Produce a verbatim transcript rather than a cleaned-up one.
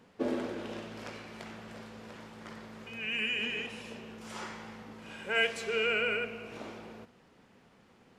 Ich hätte